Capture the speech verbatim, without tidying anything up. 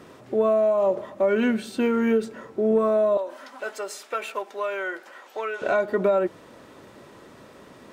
Wow, are you serious? Wow, that's a special player. What an acrobatic.